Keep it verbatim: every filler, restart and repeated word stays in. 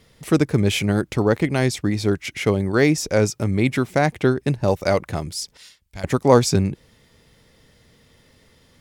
for the commissioner to recognize research showing race as a major factor in health outcomes. Patrick Larson,